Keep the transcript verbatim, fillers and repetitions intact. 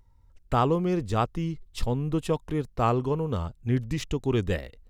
তালমের জাতি ছন্দ চক্রের তাল গণনা নির্দিষ্ট করে দেয়।